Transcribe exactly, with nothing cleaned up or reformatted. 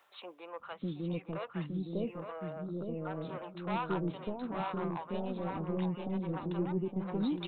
une démocratie du peuple sur euh, un territoire, un territoire en réalisant le développement.